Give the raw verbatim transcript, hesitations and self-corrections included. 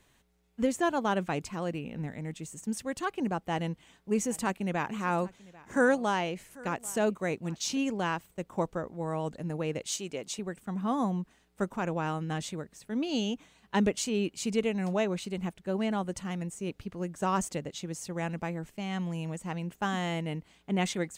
there's not a lot of vitality in their energy systems. So we're talking about that, and Lisa's talking about how her life got so great when she left the corporate world in the way that she did. She worked from home for quite a while, and now she works for me. Um, but she, she did it in a way where she didn't have to go in all the time and see people exhausted, that she was surrounded by her family and was having fun. And, and now she works